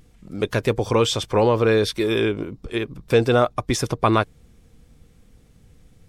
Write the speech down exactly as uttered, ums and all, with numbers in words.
με κάτι αποχρώσεις ασπρόμαυρες και ε, ε, φαίνεται ένα απίστευτα πανάκι.